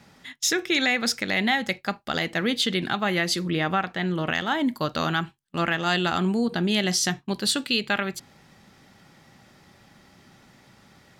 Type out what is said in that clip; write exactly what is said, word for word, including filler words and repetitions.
Sookie leivoskelee näytekappaleita Richardin avajaisjuhlia varten Lorelain kotona. Lorelailla on muuta mielessä, mutta Sookie tarvitsee